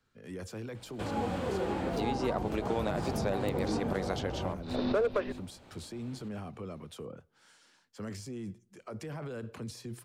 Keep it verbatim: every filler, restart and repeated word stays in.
Дивизии опубликованы официальные версии произошедшего. På scenen, som jeg har på laboratoriet. Så man kan sige, og det har været et princip